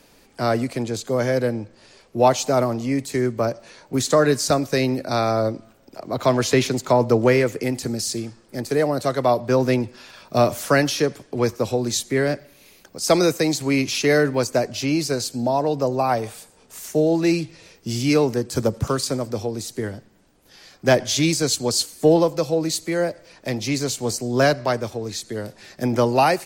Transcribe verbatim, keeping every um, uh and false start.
Uh, you can just go ahead and watch that on YouTube. But we started something, uh, a conversation called The Way of Intimacy. And today I want to talk about building uh, friendship with the Holy Spirit. Some of the things we shared was that Jesus modeled a life fully yielded to the person of the Holy Spirit. That Jesus was full of the Holy Spirit and Jesus was led by the Holy Spirit. And the life